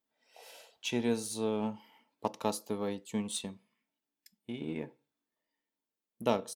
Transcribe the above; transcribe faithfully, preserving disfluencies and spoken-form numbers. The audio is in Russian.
через э, подкасты в iTunes. И да,